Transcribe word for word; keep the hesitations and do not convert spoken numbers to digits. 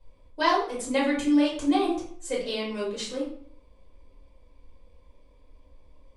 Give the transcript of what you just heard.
Well, it's never too late to mend, said Anne roguishly.